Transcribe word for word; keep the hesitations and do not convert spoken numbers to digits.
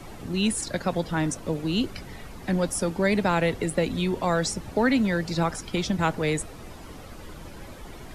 at least a couple times a week. And what's so great about it is that you are supporting your detoxification pathways